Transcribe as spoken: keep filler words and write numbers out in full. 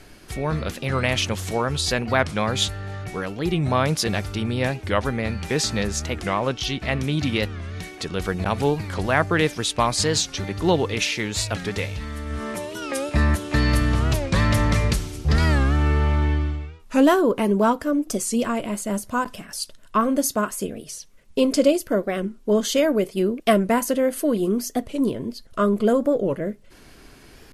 form of international forums and webinars where leading minds in academia, government, business, technology, and media deliver novel, collaborative responses to the global issues of today. Hello and welcome to C I S S Podcast On the Spot series. In today's program, we'll share with you Ambassador Fu Ying's opinions on global order,